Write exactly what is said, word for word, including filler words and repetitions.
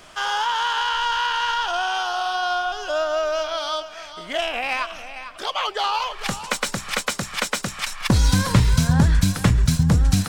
Yeah. Come on, y'all.